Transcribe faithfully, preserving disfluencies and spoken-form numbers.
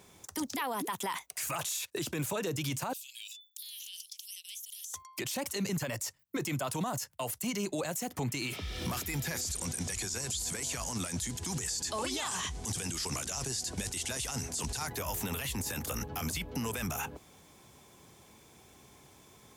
Du Dauerdattler. Quatsch, ich bin voll der Digital... Gecheckt im Internet. Mit dem Datomat auf d d o r z punkt d e. Mach den Test und entdecke selbst, welcher Online-Typ du bist. Oh ja! Und wenn du schon mal da bist, melde dich gleich an zum Tag der offenen Rechenzentren am siebten November.